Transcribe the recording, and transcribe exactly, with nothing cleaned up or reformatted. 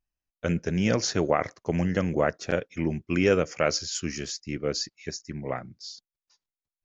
Entenia el seu art com un llenguatge i l'omplia de frases suggestives i estimulants.